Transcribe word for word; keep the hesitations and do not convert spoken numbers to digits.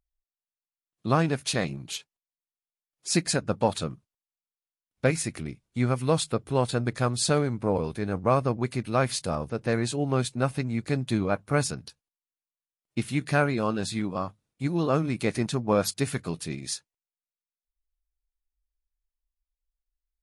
Line of change. six at the bottom. Basically, you have lost the plot and become so embroiled in a rather wicked lifestyle that there is almost nothing you can do at present. If you carry on as you are, you will only get into worse difficulties.